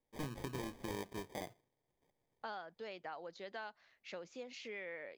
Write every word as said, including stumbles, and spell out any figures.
政治的一些对待。呃，对的，我觉得首先是